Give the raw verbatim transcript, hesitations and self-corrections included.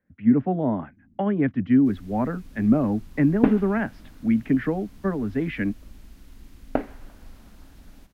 Beautiful lawn. All you have to do is water and mow, and they'll do the rest. Weed control, fertilization,